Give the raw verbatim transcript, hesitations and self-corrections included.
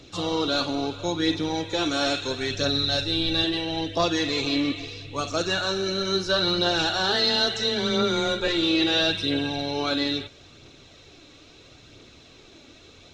رسوله كبتوا كما كبت الذين من قبلهم وقد أنزلنا آيات بينات وللكافرين